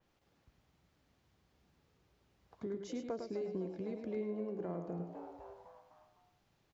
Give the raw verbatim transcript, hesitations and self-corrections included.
включи последний клип ленинграда